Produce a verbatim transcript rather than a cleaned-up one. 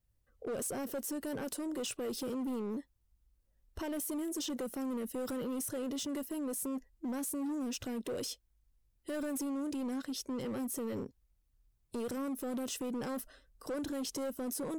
U S A verzögern Atomgespräche in Wien. Palästinensische Gefangene führen in israelischen Gefängnissen Massenhungerstreik durch. Hören Sie nun die Nachrichten im Einzelnen. Iran fordert Schweden auf, Grundrechte von zu